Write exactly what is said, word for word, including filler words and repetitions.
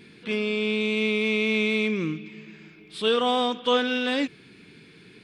صراط الذين